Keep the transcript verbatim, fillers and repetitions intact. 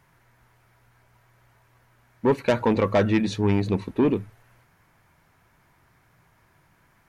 Vou ficar com trocadilhos ruins no futuro?